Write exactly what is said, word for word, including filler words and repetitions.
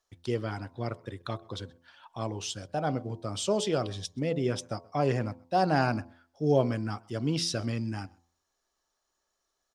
keväänä kvartteri kakkosen alussa. Ja tänään me puhutaan sosiaalisesta mediasta, aiheena tänään, huomenna ja missä mennään.